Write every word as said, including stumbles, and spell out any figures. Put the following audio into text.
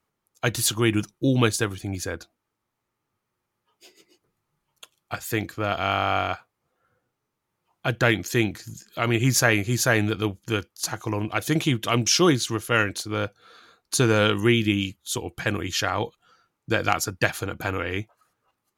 I disagreed with almost everything he said. I think that uh, I don't think. I mean, he's saying he's saying that the the tackle on. I think he. I'm sure he's referring to the to the Reedy sort of penalty shout. That that's a definite penalty.